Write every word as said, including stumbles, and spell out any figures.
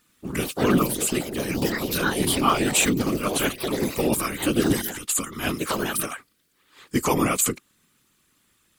Mordet på en avsliga i London i maj tjugohundratretton påverkade livet för människorna där. Vi kommer att för